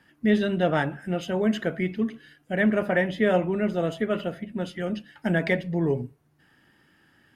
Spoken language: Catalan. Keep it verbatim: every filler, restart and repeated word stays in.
Més endavant, en els següents capítols, farem referència a algunes de les seves afirmacions en aquest volum.